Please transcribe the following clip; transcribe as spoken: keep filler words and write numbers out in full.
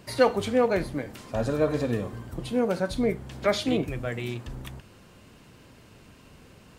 चलो कुछ नहीं होगा इसमें, साइकिल करके चले जाओ, कुछ नहीं होगा सच में, ट्रस्ट मी में बड़ी।